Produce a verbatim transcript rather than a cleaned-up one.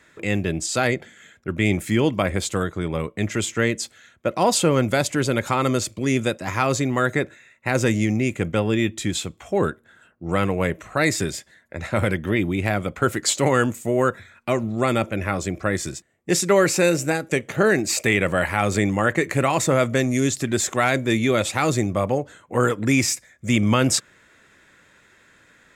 end in sight. They're being fueled by historically low interest rates, but also investors and economists believe that the housing market has a unique ability to support runaway prices. And I would agree, we have a perfect storm for a run-up in housing prices. Isidore says that the current state of our housing market could also have been used to describe the U S housing bubble, or at least the months